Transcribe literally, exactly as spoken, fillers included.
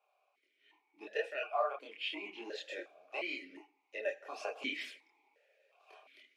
The different article changes to theme in accusative.